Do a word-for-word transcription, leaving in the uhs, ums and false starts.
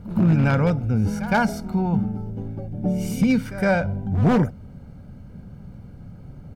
народную сказку «Сивка-Бурка».